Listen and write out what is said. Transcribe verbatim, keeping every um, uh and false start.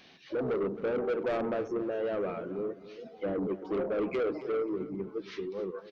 no mu rutonde rw'amazina y'abantu iyandikwa ryose ntiryibutsa inkuru